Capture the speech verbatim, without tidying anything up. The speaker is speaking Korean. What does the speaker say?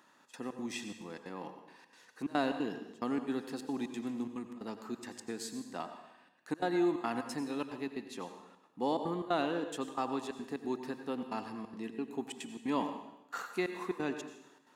처럼 우시는 거예요. 그날 저를 비롯해서 우리 집은 눈물바다 그 자체였습니다. 그날 이후 많은 생각을 하게 됐죠. 먼 훗날 저도 아버지한테 못했던 말 한마디를 곱씹으며 크게 후회할 줄